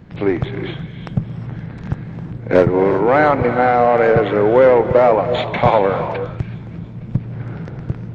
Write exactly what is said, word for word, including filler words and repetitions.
Pleases. That will round him out as a well-balanced, tolerant